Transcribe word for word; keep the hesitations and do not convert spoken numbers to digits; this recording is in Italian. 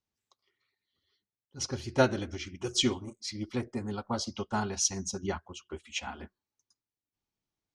La scarsità delle precipitazioni si riflette nella quasi totale assenza di acqua superficiale.